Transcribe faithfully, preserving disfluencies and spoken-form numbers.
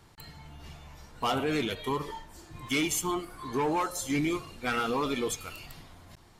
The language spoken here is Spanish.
Padre del actor Jason Robards junior, ganador del Oscar.